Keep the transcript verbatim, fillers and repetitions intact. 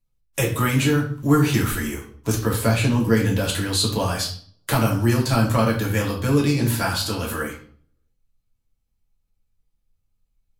At Grainger, we're here for you with professional-grade industrial supplies. Count on real-time product availability and fast delivery.